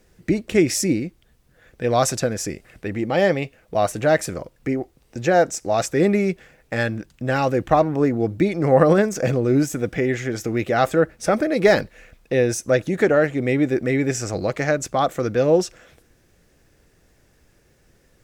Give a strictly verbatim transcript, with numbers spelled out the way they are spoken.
beat K C, they lost to Tennessee. They beat Miami, lost to Jacksonville. Beat the Jets, lost to Indy, and now they probably will beat New Orleans and lose to the Patriots the week after. Something, again, is like you could argue maybe that maybe this is a look-ahead spot for the Bills.